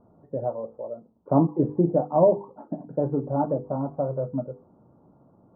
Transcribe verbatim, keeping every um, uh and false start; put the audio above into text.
sehr herausfordernd. Kommt ist sicher auch Resultat der Tatsache, dass man das